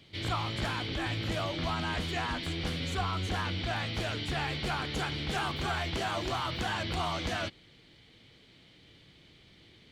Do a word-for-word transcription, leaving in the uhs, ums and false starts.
Songs that make you wanna dance, songs that make you take a trip, they'll bring you up and pull you